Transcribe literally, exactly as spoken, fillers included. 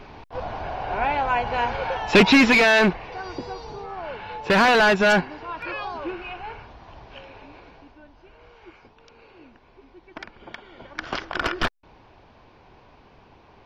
Alright, Eliza. Say cheese again. That was so cool. Say hi, Eliza. Did you hear him? He's going cheese.